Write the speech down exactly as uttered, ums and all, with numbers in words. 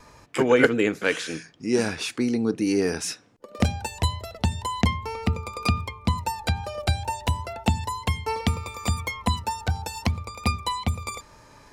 Away from the infection. Yeah, spieling with the ears.